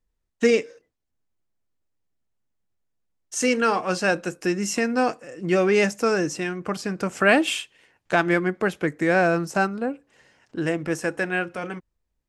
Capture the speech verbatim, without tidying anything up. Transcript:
Sí, sí, no, o sea, te estoy diciendo, eh, yo vi esto de cien por ciento Fresh, cambió mi perspectiva de Adam Sandler, le empecé a tener toda la